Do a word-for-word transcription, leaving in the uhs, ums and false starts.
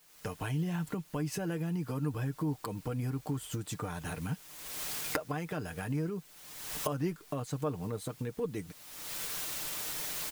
तपाईँले आफ्नो पैसा लगानी गर्नुभएको कम्पनीहरूको सूचीको आधारमा तपाईँका लगानीहरू अधिक असफल हुन सक्ने पो देख्दै